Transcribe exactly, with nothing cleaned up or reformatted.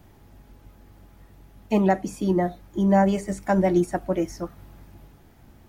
en la piscina, y nadie se escandaliza por eso.